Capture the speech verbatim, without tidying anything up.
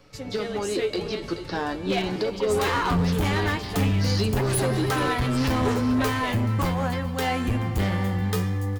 byo muri Egiputa n'indogobe z'ingore